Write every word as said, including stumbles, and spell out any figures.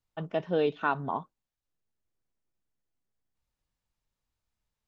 มันกระเทยทำเหรอ